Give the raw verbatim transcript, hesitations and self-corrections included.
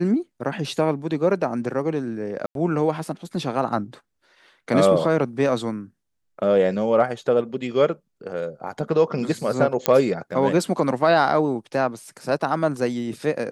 حلمي راح يشتغل بودي جارد عند الراجل اللي ابوه اللي هو حسن حسني شغال عنده. كان اسمه اه خيرت بيه اظن. اه يعني هو راح يشتغل بودي جارد. آه، اعتقد هو كان جسمه اساسا بالظبط. رفيع هو كمان. جسمه كان رفيع قوي وبتاع، بس ساعتها عمل زي فئة